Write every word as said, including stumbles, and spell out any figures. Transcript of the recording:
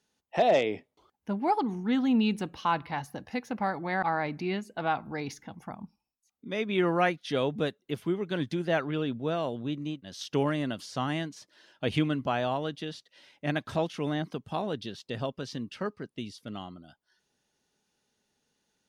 Hey! The world really needs a podcast that picks apart where our ideas about race come from. Maybe you're right, Joe, but if we were going to do that really well, we'd need an historian of science, a human biologist, and a cultural anthropologist to help us interpret these phenomena.